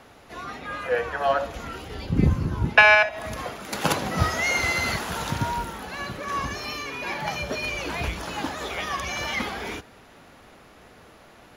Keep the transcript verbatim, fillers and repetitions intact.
Okay, come on.